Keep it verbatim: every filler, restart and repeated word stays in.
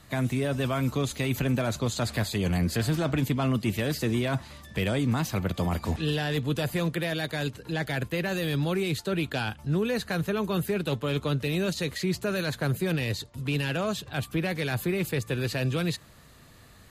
Cantidad de bancos que hay frente a las costas castellonenses. Es la principal noticia de este día, pero hay más, Alberto Marco. La Diputación crea la, la cartera de memoria histórica. Nules cancela un concierto por el contenido sexista de las canciones. Vinaròs aspira a que la Fira y Fester de Sant Joan